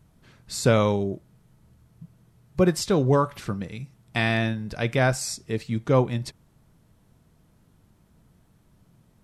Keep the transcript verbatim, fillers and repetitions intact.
So, but it still worked for me. And I guess if you go into